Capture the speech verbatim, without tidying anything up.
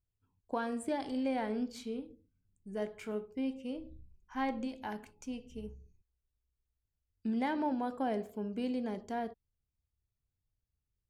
kuanzia ile ya nchi za tropiki hadi Aktiki. Mnamo mwaka wa elfu mbili na tatu